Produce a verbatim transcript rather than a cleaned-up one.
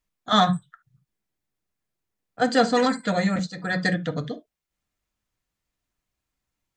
ああ、あ、じゃあその人が用意してくれてるってこと？